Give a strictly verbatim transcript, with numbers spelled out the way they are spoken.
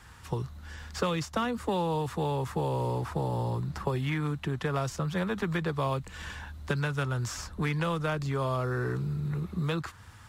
So it's time for for for for for you to tell us something a little bit about the Netherlands. We know that you are milk